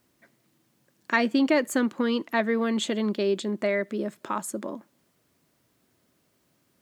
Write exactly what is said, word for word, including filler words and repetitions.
I think at some point everyone should engage in therapy if possible.